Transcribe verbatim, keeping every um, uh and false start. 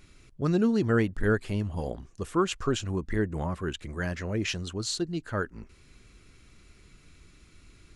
When the newly married pair came home, the first person who appeared to offer his congratulations was Sydney Carton.